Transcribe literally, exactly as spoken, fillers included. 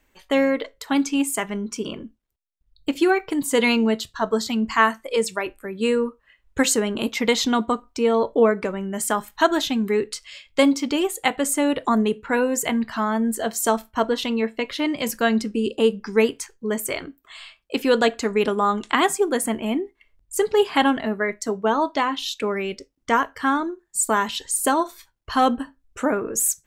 third, twenty seventeen. If you are considering which publishing path is right for you, pursuing a traditional book deal or going the self-publishing route, then today's episode on the pros and cons of self-publishing your fiction is going to be a great listen. If you would like to read along as you listen in, simply head on over to well dash storied dot com slash self pub pros.